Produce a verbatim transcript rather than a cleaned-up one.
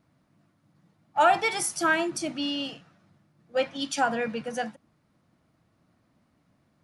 Or they're just trying to be with each other because of